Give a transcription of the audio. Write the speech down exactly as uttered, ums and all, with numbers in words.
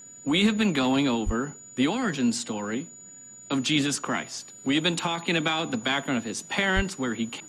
We have been going over the origin story of Jesus Christ. We have been talking about the background of his parents, where he came